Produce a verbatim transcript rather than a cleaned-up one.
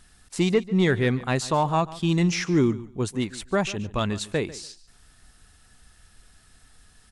Seated near him, I saw how keen and shrewd was the expression upon his face.